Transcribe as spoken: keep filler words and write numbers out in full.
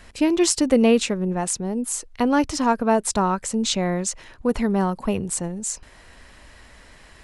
She understood the nature of investments and liked to talk about stocks and shares with her male acquaintances.